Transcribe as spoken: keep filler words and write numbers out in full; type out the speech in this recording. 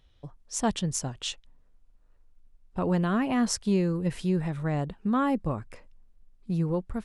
such and such. But when I ask you if you have read my book, you will prefer